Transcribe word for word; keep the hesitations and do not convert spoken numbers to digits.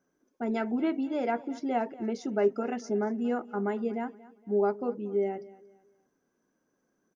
Baina gure bide-erakusleak mezu baikorraz eman dio amaiera Mugako Bideari.